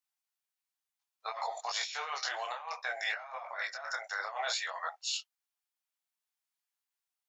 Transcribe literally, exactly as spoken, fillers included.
La composició del tribunal tendirà a la paritat entre dones i hòmens.